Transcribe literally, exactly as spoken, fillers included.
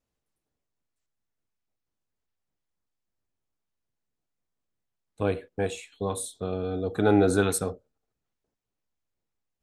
طيب ماشي خلاص، آه، لو كده ننزلها سوا.